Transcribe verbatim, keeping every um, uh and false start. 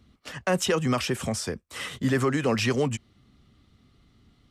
un tiers du marché français. Il évolue dans le giron du